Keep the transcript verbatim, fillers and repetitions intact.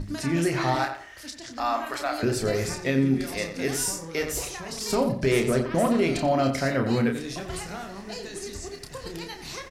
It's usually hot. Um, for this race, and it, it's it's so big. Like going to Daytona, trying to ruin it.